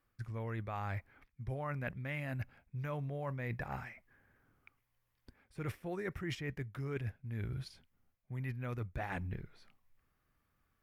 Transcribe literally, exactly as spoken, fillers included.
his glory by, born that man no more may die. So to fully appreciate the good news, we need to know the bad news.